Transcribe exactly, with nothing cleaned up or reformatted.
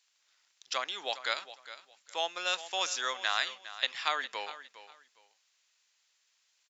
Johnnie Walker, Formula four oh nine, and Haribo.